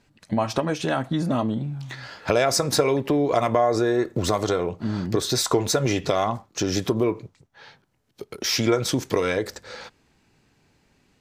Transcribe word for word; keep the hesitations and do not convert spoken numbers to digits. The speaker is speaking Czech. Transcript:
Máš tam ještě nějaký známý? Hele, já jsem celou tu anabázi uzavřel. Mm. Prostě s koncem Žita, protože Žito byl šílencův projekt,